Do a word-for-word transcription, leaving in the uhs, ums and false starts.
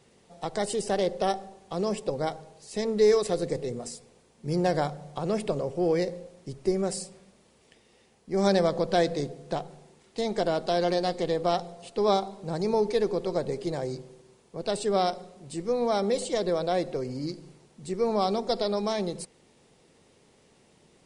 証しされたあの人が洗礼を授けています。みんながあの人の方へ行っています。ヨハネは答えて言った。天から与えられなければ人は何も受けることができない。私は自分はメシアではないと言い、自分はあの方の前に